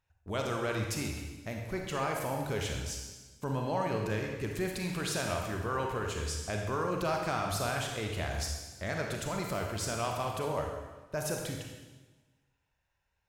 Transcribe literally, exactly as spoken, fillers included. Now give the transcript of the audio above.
weather-ready teak, and quick-dry foam cushions. For Memorial Day, get fifteen percent off your Burrow purchase at burrow.com slash ACAST and up to twenty-five percent off outdoor. That's up to